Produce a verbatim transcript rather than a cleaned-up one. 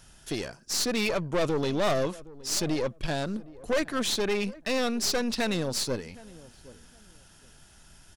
City of Brotherly Love, City of Penn, Quaker City, and Centennial City.